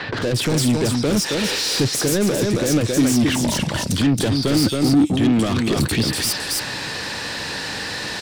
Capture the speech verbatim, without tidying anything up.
création d'une personne, c'est quand même, c'est quand même assez unique, je crois, d'une personne ou d'une marque.